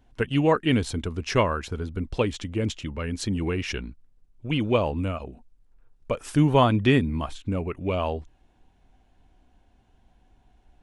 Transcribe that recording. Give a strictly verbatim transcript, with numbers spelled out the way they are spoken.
That you are innocent of the charge that has been placed against you by insinuation, we well know. But Thu Van Dinh must know it well.